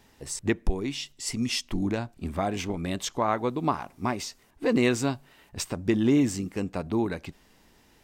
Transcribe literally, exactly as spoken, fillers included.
Depois se mistura em vários momentos com a água do mar. Mas Veneza, esta beleza encantadora que